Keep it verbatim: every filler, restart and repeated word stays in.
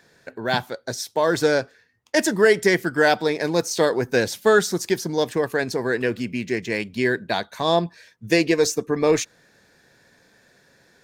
Rafa Esparza. It's a great day for grappling, and let's start with this. First, let's give some love to our friends over at Nogi B J J Gear dot com. They give us the promotion